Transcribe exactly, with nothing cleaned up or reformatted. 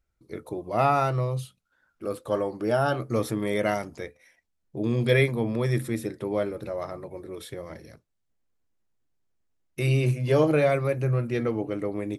eh, cubanos, los colombianos, los inmigrantes. Un gringo muy difícil tú verlo trabajando construcción allá. Y yo realmente no entiendo por qué el dominicano